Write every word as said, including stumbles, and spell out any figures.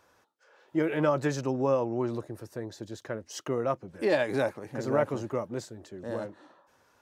You're, in our digital world, we're always looking for things to just kind of screw it up a bit. Yeah, exactly. Because exactly. the records we grew up listening to yeah. weren't